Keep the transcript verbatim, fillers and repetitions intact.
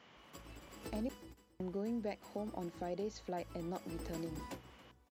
Anyone going back home on Friday's flight and not returning.